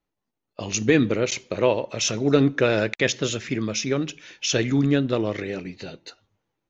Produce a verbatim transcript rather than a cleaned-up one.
Els membres, però, asseguren que aquestes afirmacions s'allunyen de la realitat.